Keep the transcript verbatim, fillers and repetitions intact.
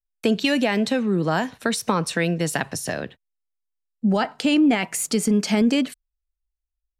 Thank you again to Rula for sponsoring this episode. What Came Next is intended